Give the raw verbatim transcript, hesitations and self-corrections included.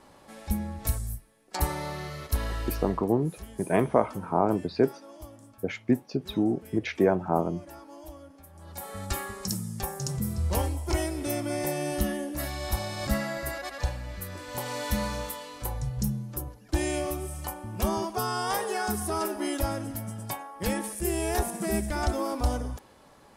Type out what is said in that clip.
Ist am Grund mit einfachen Haaren besetzt, der Spitze zu mit Sternhaaren.